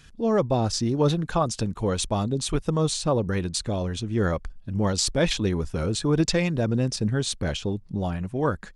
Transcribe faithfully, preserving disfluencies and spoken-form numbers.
Laura Bassi was in constant correspondence with the most celebrated scholars of Europe, and more especially with those who had attained eminence in her special line of work.